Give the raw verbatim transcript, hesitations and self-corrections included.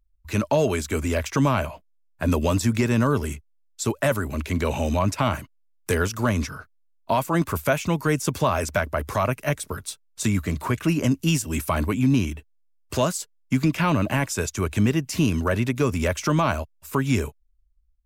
can always go the extra mile, and the ones who get in early so everyone can go home on time. There's Grainger, offering professional-grade supplies backed by product experts so you can quickly and easily find what you need. Plus, you can count on access to a committed team ready to go the extra mile for you.